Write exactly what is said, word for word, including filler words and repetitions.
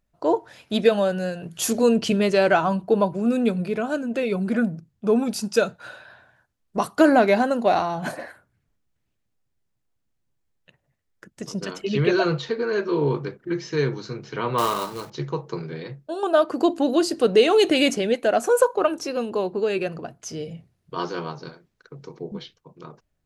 고 이병헌은 죽은 김혜자를 안고 막 우는 연기를 하는데 연기를 너무 진짜 맛깔나게 하는 거야. 그때 진짜 맞아. 재밌게 봤. 김혜자는 최근에도 넷플릭스에 무슨 드라마 하나 찍었던데. 어, 나 그거 보고 싶어. 내용이 되게 재밌더라. 손석구랑 찍은 거 그거 얘기하는 거 맞지? 맞아, 맞아. 그것도 보고 싶어, 나도.